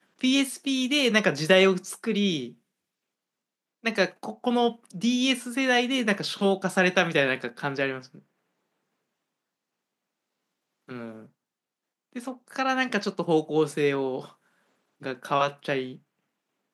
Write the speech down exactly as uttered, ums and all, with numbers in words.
ピーエスピー でなんか時代を作り、なんかここの ディーエス 世代でなんか消化されたみたいななんか感じありますね。うん。で、そっからなんかちょっと方向性をが変わっちゃい